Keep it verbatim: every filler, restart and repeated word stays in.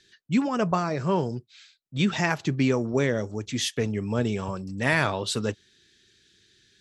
You want to buy a home, you have to be aware of what you spend your money on now so that